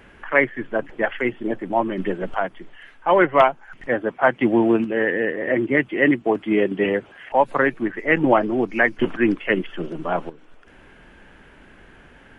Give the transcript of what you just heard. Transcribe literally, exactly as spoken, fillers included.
crisis that they are facing at the moment as a party. However, as a party, we will uh, engage anybody and uh, cooperate with anyone who would like to bring change to Zimbabwe.